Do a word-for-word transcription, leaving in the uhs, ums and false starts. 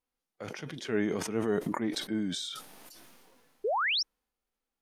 A tributary of the river Great Ouse.